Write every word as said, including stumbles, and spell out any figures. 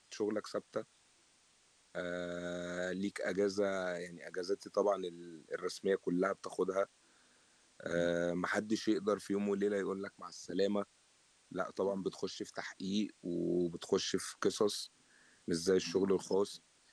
شغلك ثابته، آه ليك اجازه، يعني اجازاتي طبعا الرسميه كلها بتاخدها، آه محدش يقدر في يوم وليله يقول لك مع السلامه، لا طبعا بتخش في تحقيق وبتخش في قصص مش زي الشغل الخاص.